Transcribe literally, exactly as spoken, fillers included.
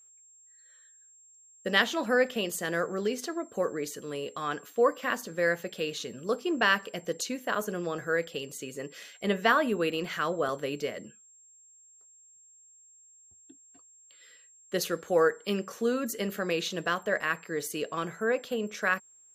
The National Hurricane Center released a report recently on forecast verification, looking back at the two thousand one hurricane season and evaluating how well they did. This report includes information about their accuracy on hurricane track